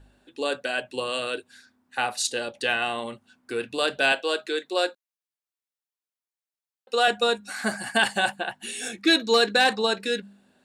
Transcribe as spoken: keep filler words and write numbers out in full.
blood, bad blood, half step down, good blood, bad blood, good blood, blood, blood, good blood, bad blood, good